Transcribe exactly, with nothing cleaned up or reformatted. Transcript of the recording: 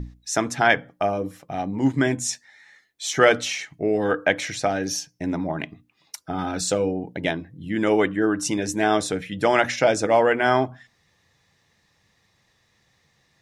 some type of uh, movement, stretch, or exercise in the morning. Uh, so again, you know what your routine is now. So if you don't exercise at all right now,